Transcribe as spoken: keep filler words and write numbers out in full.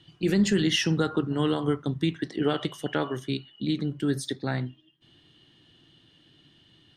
Eventually Shunga could no longer compete with erotic photography, leading to its decline.